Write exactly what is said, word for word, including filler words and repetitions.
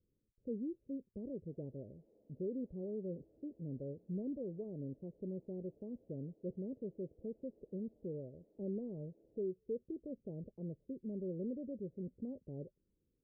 So you sleep better together. J D Power ranks Sleep Number number one in customer satisfaction with mattresses purchased in-store. And now, save fifty percent on the Sleep Number limited edition smart bed